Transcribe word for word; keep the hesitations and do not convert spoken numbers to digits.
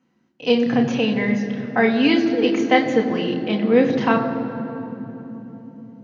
in containers are used extensively in rooftop